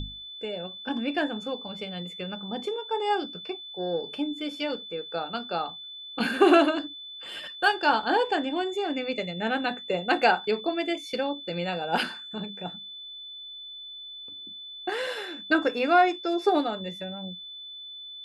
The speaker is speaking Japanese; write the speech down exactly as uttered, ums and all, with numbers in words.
で、あの、みかんさんもそうかもしれないんですけど、なんか街中で会うと結構牽制し合うっていうか、なんかなんか、あなた日本人よねみたいにはならなくて、なんか横目でしろって見ながら、なんか、なんか意外とそうなんですよ。なん